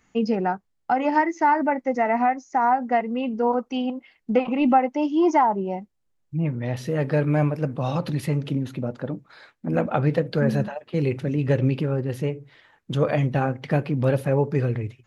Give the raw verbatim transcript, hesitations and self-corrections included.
नहीं झेला। और ये हर साल बढ़ते जा रहा है, हर साल गर्मी दो तीन डिग्री बढ़ते ही जा रही है। नहीं वैसे अगर मैं मतलब बहुत रिसेंट की न्यूज़ की बात करूं, मतलब अभी तक तो ऐसा हम्म। था कि लिटरली गर्मी की वजह से जो एंटार्क्टिका की बर्फ है वो पिघल रही थी।